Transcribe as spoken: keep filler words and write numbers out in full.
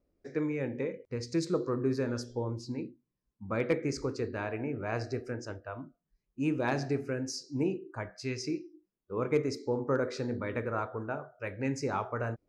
Vasectomy అంటే టెస్టిస్లో produce అయిన స్పర్మ్స్ని బయటకు తీసుకొచ్చే దారిని వాస్ డిఫరెన్స్ అంటాం. ఈ వాస్ డిఫరెన్స్ని కట్ చేసి ఎవరికైతే స్పర్మ్ ప్రొడక్షన్ని బయటకు రాకుండా ప్రెగ్నెన్సీ ఆపడానికి